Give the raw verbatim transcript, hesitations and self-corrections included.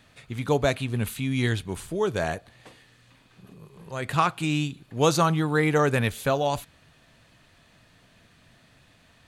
If you go back even a few years before that, like hockey was on your radar, then it fell off.